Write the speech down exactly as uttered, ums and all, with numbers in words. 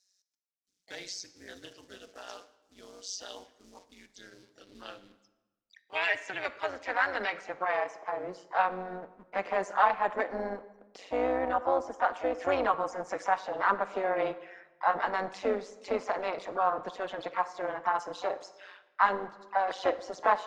basically a little bit about yourself and what you do at the moment. Well, it's sort of a positive and a negative way, I suppose, um, because I had written two novels, is that true? Three novels in succession, Amber Fury, um, and then two, two set in the ancient world, The Children of Jocasta and A Thousand Ships. And uh, ships especially